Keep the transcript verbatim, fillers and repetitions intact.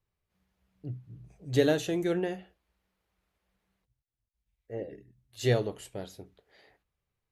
Celal Şengör ne? E, Jeolog süpersin.